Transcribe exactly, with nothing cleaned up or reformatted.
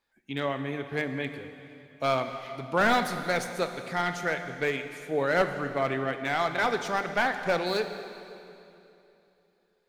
You know what I mean? The Paymaker. Uh, the Browns have messed up the contract debate for everybody right now, and now they're trying to backpedal it